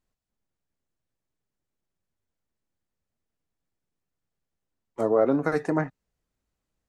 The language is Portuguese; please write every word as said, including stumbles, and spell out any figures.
Agora não vai ter mais.